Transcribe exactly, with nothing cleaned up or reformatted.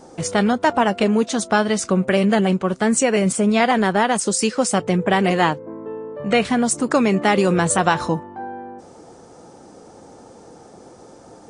Esta nota para que muchos padres comprendan la importancia de enseñar a nadar a sus hijos a temprana edad. Déjanos tu comentario más abajo.